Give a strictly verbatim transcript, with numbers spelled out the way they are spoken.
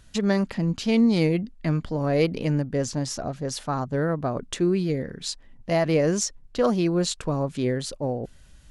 Benjamin continued employed in the business of his father about two years, that is, till he was twelve years old.